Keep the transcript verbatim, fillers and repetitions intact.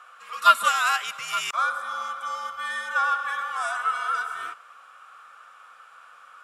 قصائدي